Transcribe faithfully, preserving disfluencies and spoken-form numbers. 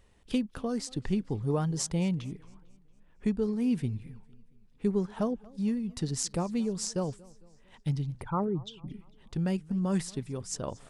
Keep close to people who understand you, who believe in you, who will help you to discover yourself and encourage you to make the most of yourself.